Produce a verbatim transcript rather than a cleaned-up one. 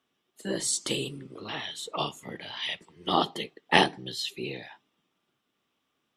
The stained glass offered a hypnotic atmosphere.